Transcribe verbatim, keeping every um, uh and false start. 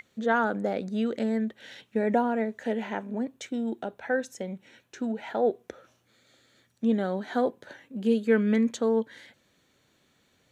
job that you and your daughter could have went to a person to help, you know, help get your mental